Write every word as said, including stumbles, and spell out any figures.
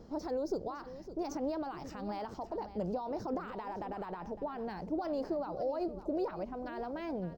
เพราะฉันรู้สึกว่าเนี่ยฉันเงียบมาหลายครั้งแล้วแล้วเขาก็แบบเหมือนยอมให้เขาด่าด่าด่าด่าด่าทุกวันน่ะทุกวันนี้คือแบบโอ๊ยกูไม่อยากไปทำงานแล้วแม่ง